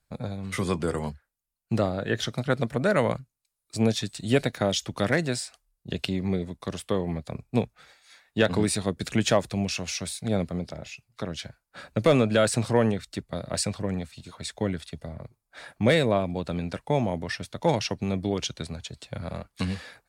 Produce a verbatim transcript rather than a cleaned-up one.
Що за дерево? Да, якщо конкретно про дерево, значить, є така штука Redis, який ми використовуємо там, ну, я mm-hmm. колись його підключав, тому що щось, я не пам'ятаю, що, коротше, напевно, для асинхронів, типа, асинхронів якихось колів, типа, мейла, або там інтеркому, або щось такого, щоб не блочити, значить, mm-hmm.